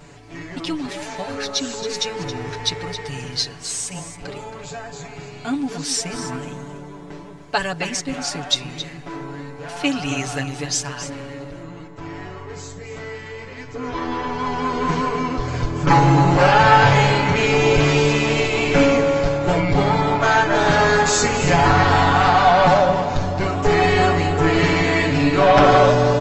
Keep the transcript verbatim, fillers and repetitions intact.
e que uma forte luz de amor te proteja sempre. Amo você, mãe. Parabéns pelo seu dia. Feliz aniversário.